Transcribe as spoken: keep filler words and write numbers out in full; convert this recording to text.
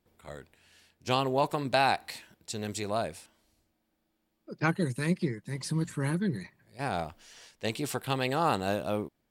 card. John, welcome back to Nimdzi Live. Tucker, thank you. Thanks so much for having me. Yeah, thank you for coming on. I, I